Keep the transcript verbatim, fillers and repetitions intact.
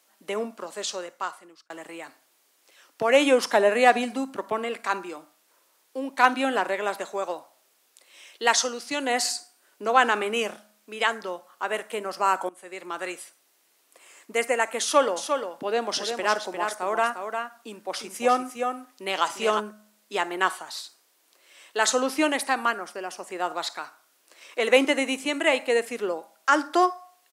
de un proceso de paz en Euskal Herria. Por ello, Euskal Herria Bildu propone el cambio, un cambio en las reglas de juego. Las soluciones no van a venir mirando a ver qué nos va a conceder Madrid, desde la que solo, solo podemos, podemos esperar, esperar como hasta, como ahora, hasta ahora, imposición, imposición negación neg- y amenazas. La solución está en manos de la sociedad vasca. El veinte de diciembre, hay que decirlo alto